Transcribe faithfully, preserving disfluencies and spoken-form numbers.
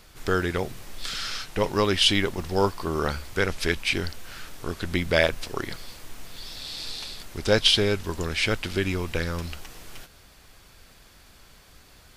Barely don't don't really see that would work or uh, benefit you, or it could be bad for you. With that said, we're going to shut the video down.